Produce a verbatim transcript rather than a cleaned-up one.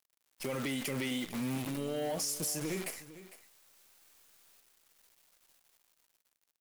Do you want to be? Do you want to be more specific?